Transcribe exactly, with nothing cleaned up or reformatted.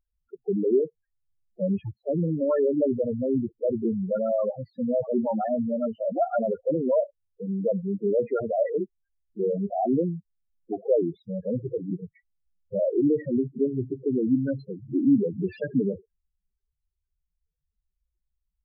في الكليه، فمش هتخلي ان هو يقول لك ده انا زي بتترجم ده انا بحس ان هو كلمه معايا ان انا مش لا انا بتكلم هو ان ده دلوقتي واحد عاقل ومتعلم وكويس ما كانش ترجمه. فايه اللي يخليك تروح لفكره تجيب نفسك بايدك بالشكل ده؟